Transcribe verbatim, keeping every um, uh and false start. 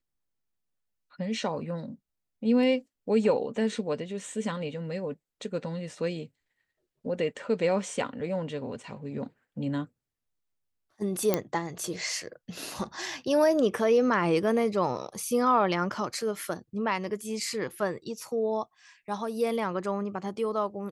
很少用，因为我有，但是我的就思想里就没有这个东西，所以我得特别要想着用这个我才会用。你呢？很简单，其实，因为你可以买一个那种新奥尔良烤翅的粉，你买那个鸡翅粉一搓，然后腌两个钟，你把它丢到公